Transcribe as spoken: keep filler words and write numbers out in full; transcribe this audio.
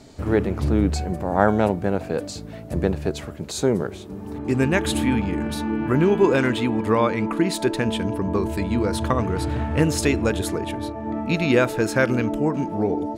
Grid includes environmental benefits and benefits for consumers. In the next few years, renewable energy will draw increased attention from both the U S Congress and state legislatures. E D F has had an important role